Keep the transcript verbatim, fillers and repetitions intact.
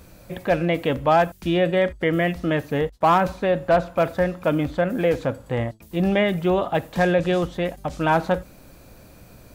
करने के बाद किए गए पेमेंट में से पाँच से दस परसेंट कमीशन ले सकते हैं। इनमें जो अच्छा लगे उसे अपना सकते हैं।